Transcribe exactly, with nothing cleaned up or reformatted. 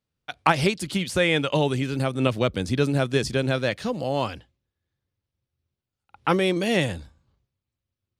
I hate to keep saying that, oh, he doesn't have enough weapons. He doesn't have this. He doesn't have that. Come on. I mean, man.